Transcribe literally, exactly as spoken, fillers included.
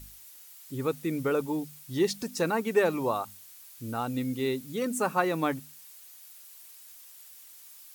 ಇವತ್ತಿನ್ ಬೆಳಗು ಎಷ್ಟ್ ಚೆನ್ನಾಗಿದೆ ಅಲ್ವಾ? ನಾನ್ ನಿಮ್ಗೆ ಏನ್ ಸಹಾಯ ಮಾಡ್